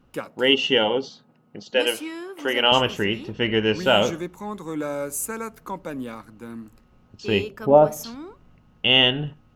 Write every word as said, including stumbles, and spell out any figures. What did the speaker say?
ratios instead of trigonometry to figure this out. Je vais prendre la salade campagnarde. Let's see. Plus n